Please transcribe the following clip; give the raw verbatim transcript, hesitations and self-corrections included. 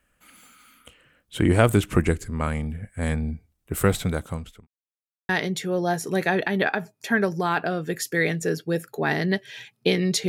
So you have this project in mind, and the first thing that comes to mind. Into a less, like I, I know I've turned a lot of experiences with Gwen into